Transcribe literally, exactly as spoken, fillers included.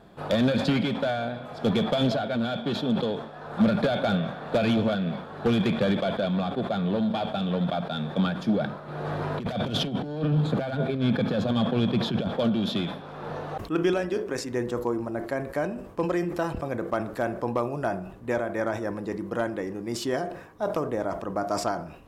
Energi kita sebagai bangsa akan habis untuk meredakan keriuhan politik daripada melakukan lompatan-lompatan kemajuan. Kita bersyukur sekarang ini kerjasama politik sudah kondusif. Lebih lanjut, Presiden Jokowi menekankan pemerintah mengedepankan pembangunan daerah-daerah yang menjadi beranda Indonesia atau daerah perbatasan.